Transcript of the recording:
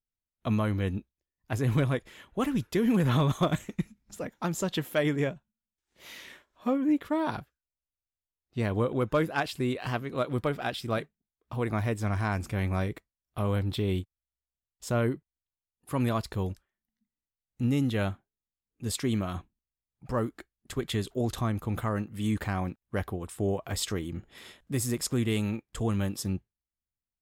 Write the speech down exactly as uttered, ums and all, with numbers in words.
a moment, as in we're like, what are we doing with our lives? It's like, I'm such a failure. Holy crap. Yeah, we're we're both actually having, like, we're both actually, like, holding our heads on our hands going, like, O M G. So, from the article, Ninja, the streamer, broke Twitch's all-time concurrent view count record for a stream. This is excluding tournaments and